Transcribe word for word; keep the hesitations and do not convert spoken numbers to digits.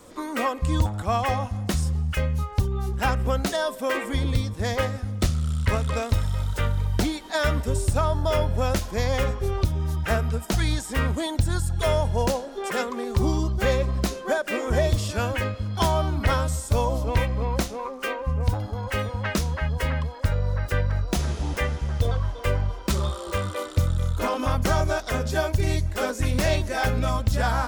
on cue cards that were never really there, but the heat and the summer were there, and the freezing winter's cold. Tell me who paid reparation on my soul? Call my brother a junkie, cause he ain't got no job.